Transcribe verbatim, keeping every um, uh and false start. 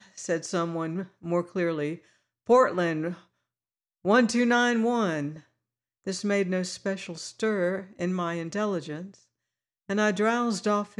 said someone more clearly. Portland, one two nine one. This made no special stir in my intelligence, and I drowsed off